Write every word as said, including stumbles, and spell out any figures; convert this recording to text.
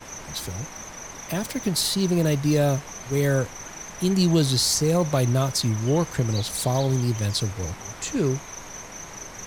Thanks, Phil. After conceiving an idea where Indy was assailed by Nazi war criminals following the events of World War Two,